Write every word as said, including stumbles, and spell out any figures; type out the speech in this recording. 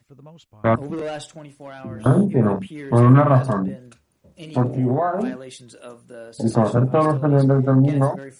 for the most part. Over the last twenty-four hours, no, it appears por una razón. Porque igual, el coger todos los elementos del mundo